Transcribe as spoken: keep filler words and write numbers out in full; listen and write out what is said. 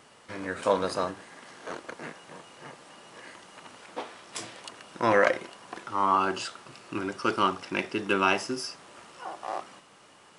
And your phone is on. Alright, uh, just I'm going to click on Connected Devices.